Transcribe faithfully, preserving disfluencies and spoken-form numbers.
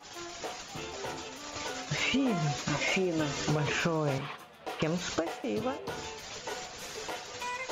Афина, Афина, большое. Всем спасибо.